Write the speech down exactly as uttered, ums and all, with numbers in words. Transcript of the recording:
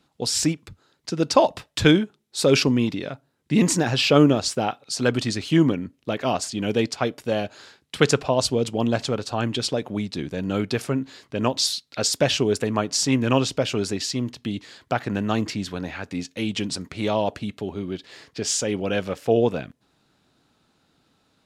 or seep to the top. Two, social media. The internet has shown us that celebrities are human, like us. You know, they type their Twitter passwords one letter at a time, just like we do. They're no different. They're not as special as they might seem. They're not as special as they seem to be back in the nineties when they had these agents and P R people who would just say whatever for them.